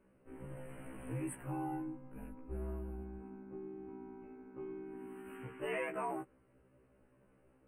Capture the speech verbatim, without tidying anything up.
Please come back now. There you go.